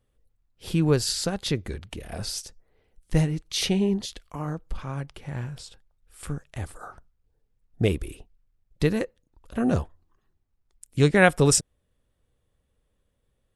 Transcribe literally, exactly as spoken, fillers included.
he was such a good guest that it changed our podcast forever. Maybe. Did it? I don't know. You're going to have to listen.